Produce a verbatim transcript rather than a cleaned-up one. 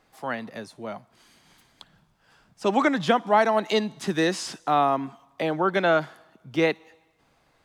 friend as well. So we're going to jump right on into this, um, and we're going to get